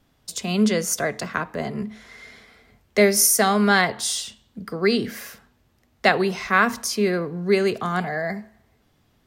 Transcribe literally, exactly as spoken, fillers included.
changes start to happen, there's so much grief that we have to really honor